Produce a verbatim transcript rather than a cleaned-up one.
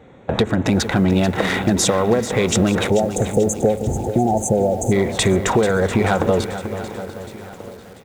different things coming in, and so our webpage links right to Facebook and also to, to Twitter if you have those.